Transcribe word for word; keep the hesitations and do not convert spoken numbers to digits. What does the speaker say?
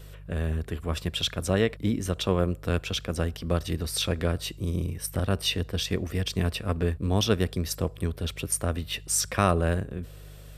e, tych właśnie przeszkadzajek i zacząłem te przeszkadzajki bardziej dostrzegać i starać się też je uwieczniać, aby może w jakimś stopniu też przedstawić skalę